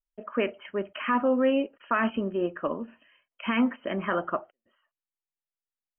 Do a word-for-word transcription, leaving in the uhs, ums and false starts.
equipped with cavalry fighting vehicles, tanks and helicopters.